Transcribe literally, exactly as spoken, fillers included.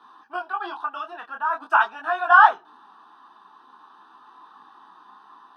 มึงก็ไปอยู่คอนโดที่ไหนก็ได้กูจ่ายเงินให้ก็ได้